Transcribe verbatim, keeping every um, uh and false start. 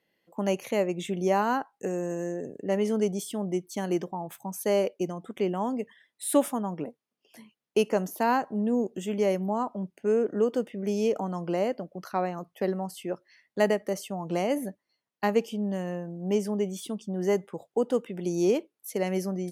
qu'on a écrit avec Julia. Euh, la maison d'édition détient les droits en français et dans toutes les langues, sauf en anglais. Et comme ça, nous, Julia et moi, on peut l'auto-publier en anglais. Donc on travaille actuellement sur l'adaptation anglaise avec une maison d'édition qui nous aide pour auto-publier. C'est la maison d'édition